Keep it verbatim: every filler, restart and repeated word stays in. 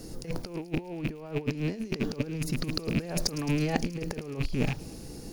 Héctor Hugo Ulloa Godínez, director del Instituto de Astronomía y Meteorología.